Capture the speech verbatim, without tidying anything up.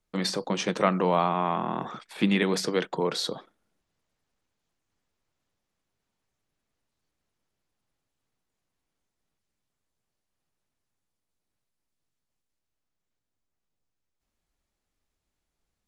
Mi sto concentrando a finire questo percorso.